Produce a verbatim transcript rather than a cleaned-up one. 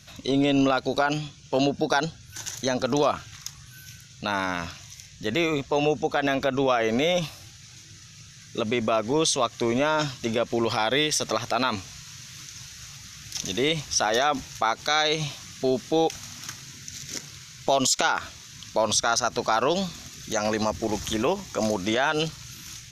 ingin melakukan pemupukan yang kedua. Nah, jadi pemupukan yang kedua ini lebih bagus waktunya tiga puluh hari setelah tanam. Jadi saya pakai pupuk Ponska, Ponska satu karung yang lima puluh kilo, kemudian